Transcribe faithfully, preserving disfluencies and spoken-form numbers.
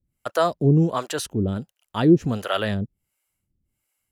आतां अंदू आमच्या स्कुलांत, आयुश मंत्रालयान